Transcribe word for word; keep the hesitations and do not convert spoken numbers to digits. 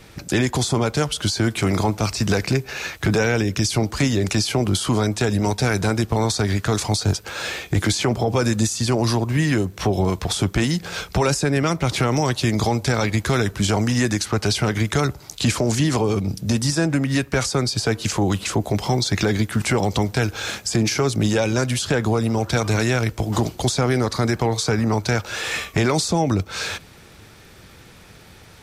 et les consommateurs, parce que c'est eux qui ont une grande partie de la clé, que derrière les questions de prix, il y a une question de souveraineté alimentaire et d'indépendance agricole française. Et que si on prend pas des décisions aujourd'hui pour pour ce pays, pour la Seine-et-Marne particulièrement, hein, qui est une grande terre agricole avec plusieurs milliers d'exploitations agricoles, qui font vivre des dizaines de milliers de personnes, c'est ça qu'il faut qu'il faut comprendre, c'est que l'agriculture en tant que telle, c'est une chose, mais il y a l'industrie agroalimentaire derrière, et pour conserver notre indépendance alimentaire et l'ensemble